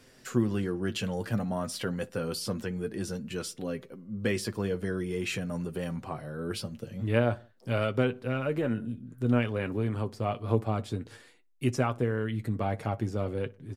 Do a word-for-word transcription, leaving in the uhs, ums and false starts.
truly original kind of monster mythos, something that isn't just like basically a variation on the vampire or something. Yeah. Uh, but uh, again, The Nightland, William Hope, Hope Hodgson, it's out there. You can buy copies of it.